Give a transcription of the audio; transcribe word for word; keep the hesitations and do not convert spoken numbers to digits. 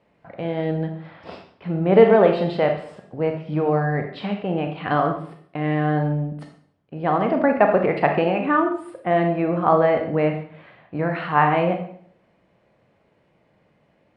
in committed relationships with your checking accounts, and y'all need to break up with your checking accounts and you haul it with your high